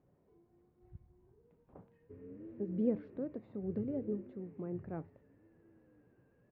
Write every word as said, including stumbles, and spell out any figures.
сбер что это все удали озвучивал в minecraft